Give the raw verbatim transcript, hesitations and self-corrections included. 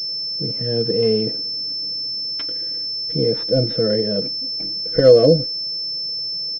we have a P S, I'm sorry, a parallel